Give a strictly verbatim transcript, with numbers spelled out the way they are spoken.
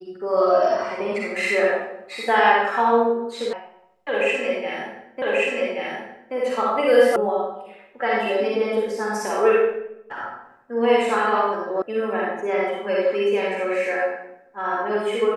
一个海滨城市，是在康是泰尔市那边，泰尔市那边那个城那个小我我感觉那边就像小瑞一样，因为我也刷到很多应用软件就会推荐说是啊、呃、没有去过